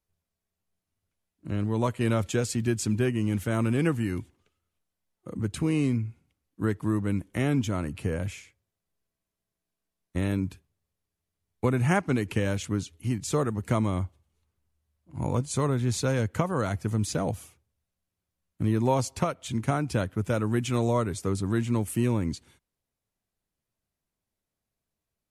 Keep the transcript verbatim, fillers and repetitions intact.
And we're lucky enough, Jesse did some digging and found an interview between Rick Rubin and Johnny Cash. And what had happened at Cash was he'd sort of become a, well, let's sort of just say a cover act of himself. And he had lost touch and contact with that original artist, those original feelings.